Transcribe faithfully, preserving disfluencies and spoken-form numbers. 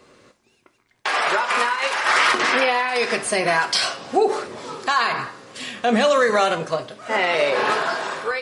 Rough night? Yeah, you could say that. Whew. Hi, I'm Hillary Rodham Clinton. Hey.